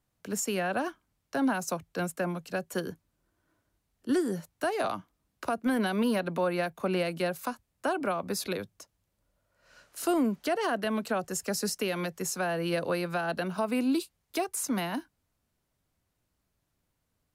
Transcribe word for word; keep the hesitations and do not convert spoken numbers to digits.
applicera den här sortens demokrati? Litar jag på att mina medborgarkollegor fattar bra beslut? Funkar det här demokratiska systemet i Sverige och i världen? Har vi lyckats med?